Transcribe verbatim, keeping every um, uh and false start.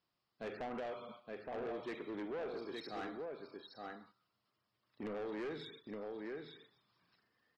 I found out I found out who Jacob really was at this time. Was at this time. You know who he is? You know who he is?